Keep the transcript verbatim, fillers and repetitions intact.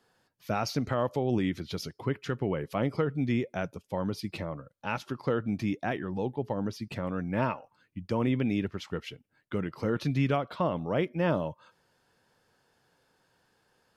Fast and powerful relief is just a quick trip away. Find Claritin D at the pharmacy counter. Ask for Claritin D at your local pharmacy counter now. You don't even need a prescription. Go to Claritin D dot com right now.